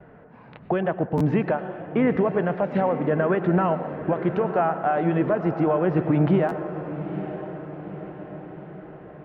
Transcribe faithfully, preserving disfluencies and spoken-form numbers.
kwenda kupumzika, ili tuwape nafasi hawa vijana wetu nao wakitoka uh, university waweze kuingia